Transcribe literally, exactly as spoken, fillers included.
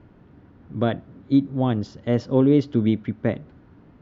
but it wants as always to be prepared